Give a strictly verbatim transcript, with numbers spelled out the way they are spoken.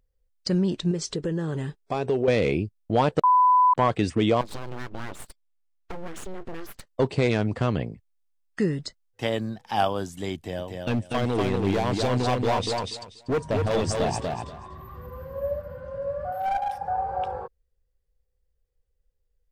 To meet Mister Banana. By the way, what the fuck is Riyadh? Okay, I'm coming. Good. Ten hours later. I'm finally in Riyadh on Roblox. What the hell is that?